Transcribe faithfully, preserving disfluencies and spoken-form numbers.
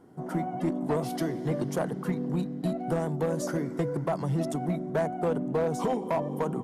Creek get rough, straight nigga try to creep, we eat gun bust. Creep. Think about my history, back of the bus. Off for the